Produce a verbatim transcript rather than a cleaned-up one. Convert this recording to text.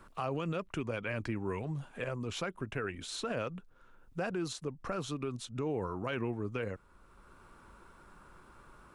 I went up to that anteroom, and the secretary said, "That is the president's door right over there."